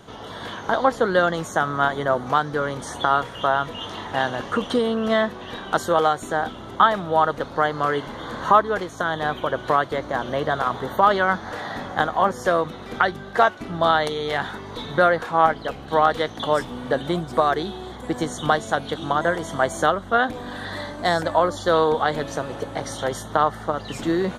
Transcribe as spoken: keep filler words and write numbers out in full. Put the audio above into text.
I'm also learning some, uh, you know, Mandarin stuff uh, and uh, cooking, uh, as well as uh, I'm one of the primary hardware designer for the project uh, Nathan Amplifier, and also I got my uh, very hard uh, project called the Link Body, which is my subject matter is myself, uh, and also I have some extra stuff uh, to do.